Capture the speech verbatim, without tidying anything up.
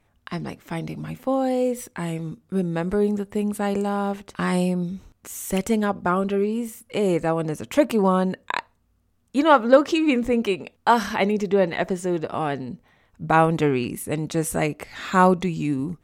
I'm like finding my voice. I'm remembering the things I loved. I'm setting up boundaries. Hey, that one is a tricky one. I, you know, I've low-key been thinking, uh, I need to do an episode on boundaries and just like, how do you